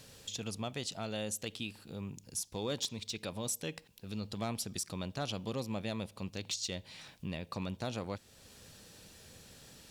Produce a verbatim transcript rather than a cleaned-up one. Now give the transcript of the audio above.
jeszcze rozmawiać, ale z takich um, społecznych ciekawostek wynotowałem sobie z komentarza, bo rozmawiamy w kontekście komentarza właśnie